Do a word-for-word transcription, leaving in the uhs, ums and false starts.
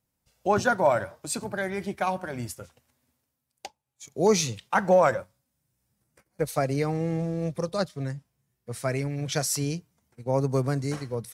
Hoje, agora, você compraria que carro para lista? Hoje? Agora. Eu faria um protótipo, né? Eu faria um chassi igual do Boi Bandido, igual do